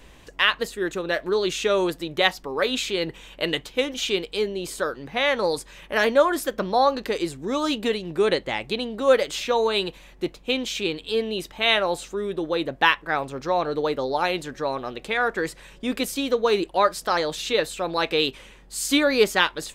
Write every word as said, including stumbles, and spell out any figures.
atmosphere to them that really shows the desperation and the tension in these certain panels, and I noticed that the mangaka is really getting good at that, getting good at showing the tension in these panels through the way the backgrounds are drawn, or the way the lines are drawn on the characters. You can see the way the art style shifts from like a serious atmosphere